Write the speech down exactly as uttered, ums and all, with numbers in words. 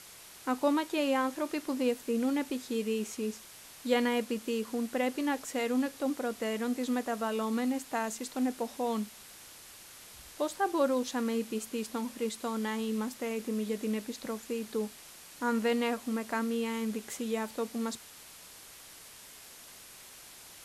Ακόμα και οι άνθρωποι που διευθύνουν επιχειρήσεις, για να επιτύχουν πρέπει να ξέρουν εκ των προτέρων τις μεταβαλλόμενες τάσεις των εποχών. Πώς θα μπορούσαμε οι πιστοί στον Χριστό να είμαστε έτοιμοι για την επιστροφή Του, αν δεν έχουμε καμία ένδειξη για αυτό που μας